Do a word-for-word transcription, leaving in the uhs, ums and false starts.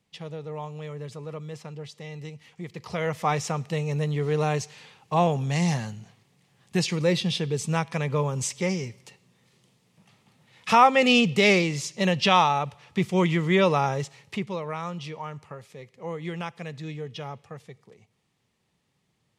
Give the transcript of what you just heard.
each other the wrong way, or there's a little misunderstanding, or you have to clarify something, and then you realize, oh man, this relationship is not going to go unscathed. How many days in a job before you realize people around you aren't perfect, or you're not going to do your job perfectly?